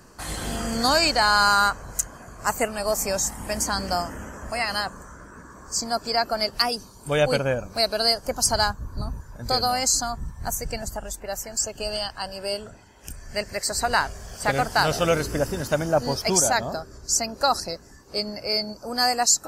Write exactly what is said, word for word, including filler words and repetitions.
no ir a hacer negocios pensando, voy a ganar, sino que irá con el, ay, voy a uy, perder, voy a perder, ¿qué pasará? ¿No? Todo eso hace que nuestra respiración se quede a nivel del plexo solar, se ha cortado. No solo respiración, es también la postura, exacto, ¿no? Se encoge. En, en una de las